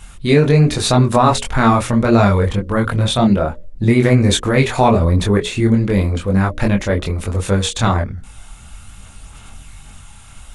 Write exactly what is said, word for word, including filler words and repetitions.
Yielding to some vast power from below, it had broken asunder, leaving this great hollow into which human beings were now penetrating for the first time.